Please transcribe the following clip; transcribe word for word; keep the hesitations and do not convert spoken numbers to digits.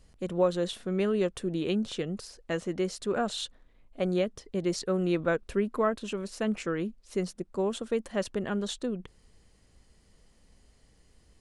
It was as familiar to the ancients as it is to us, and yet it is only about three quarters of a century since the cause of it has been understood.